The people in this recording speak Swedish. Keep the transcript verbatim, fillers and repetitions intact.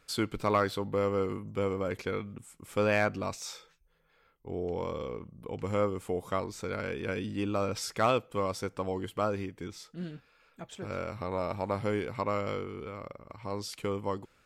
supertalang som behöver, behöver verkligen förädlas och, och behöver få chanser. Jag, jag gillar skarpt vad jag har sett av August Berg hittills. Mm, absolut. Uh, han har, han har höj, han har, uh, hans kurva